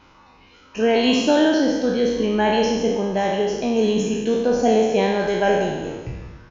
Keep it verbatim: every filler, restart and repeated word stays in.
Realizó los estudios primarios y secundarios en el Instituto Salesiano de Valdivia.